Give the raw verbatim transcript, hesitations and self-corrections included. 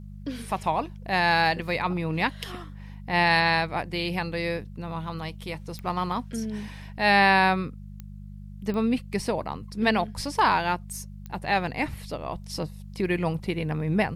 fatal. Eh, det var ju ammoniak. Eh, det händer ju när man hamnar i ketos bland annat. Mm. Eh, det var mycket sådant. Men också så här att, att även efteråt så tog det lång tid innan min mens